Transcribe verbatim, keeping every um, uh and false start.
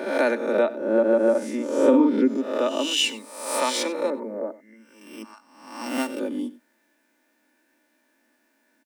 ꯀꯥꯔꯛꯄꯗ ꯁꯃꯨꯗ꯭ꯔꯒꯨꯞꯇ ꯑꯃꯁꯨꯡ ꯁꯥꯁꯪꯀꯥꯒꯨꯝꯕ ꯅꯤꯡꯊꯧꯒꯤ ꯉꯥꯛꯂꯝꯃꯤ꯫